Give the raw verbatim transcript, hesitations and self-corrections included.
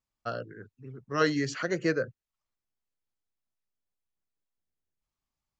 ريس حاجة كده.